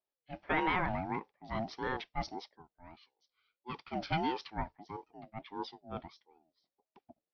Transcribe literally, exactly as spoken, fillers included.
He primarily represents large business corporations, yet continues to represent individuals and ministries.